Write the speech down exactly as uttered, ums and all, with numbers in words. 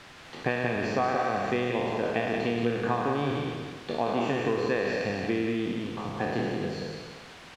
Depending on the size and fame of the entertainment company, the audition process can vary in competitiveness.